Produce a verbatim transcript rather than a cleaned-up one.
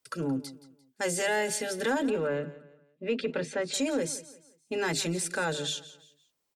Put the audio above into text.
ткнуть. Озираясь и вздрагивая, Вики просочилась, иначе не скажешь,